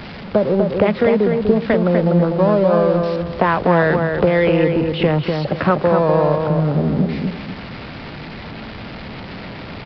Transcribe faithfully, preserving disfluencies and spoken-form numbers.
But it was decorated differently than the royals that were buried just a couple um,